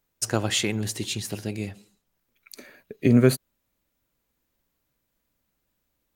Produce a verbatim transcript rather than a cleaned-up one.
dneska vaše investiční strategie? Invest